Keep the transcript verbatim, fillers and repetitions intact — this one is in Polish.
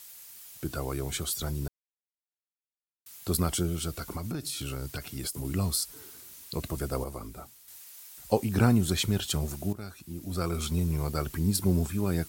Pytała ją siostra Nina. To znaczy, że tak ma być, że taki jest mój los, odpowiadała Wanda. O igraniu ze śmiercią w górach i uzależnieniu od alpinizmu mówiła jak